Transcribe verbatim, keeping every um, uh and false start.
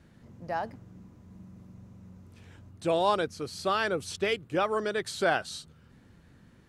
Doug? Dawn, it's a sign of state government excess.